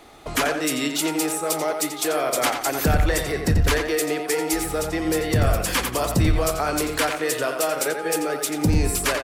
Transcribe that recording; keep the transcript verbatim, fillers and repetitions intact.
Mali yichinisa matichara ankatle heti trege ni pengisa timeyar Bastiva ani katle jaga repe na chinisa